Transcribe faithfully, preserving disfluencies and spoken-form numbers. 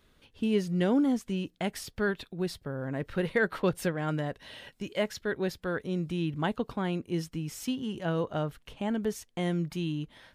He is known as the expert whisperer, and I put air quotes around that. The expert whisperer, indeed. Michael Klein is the C E O of Cannabis M D,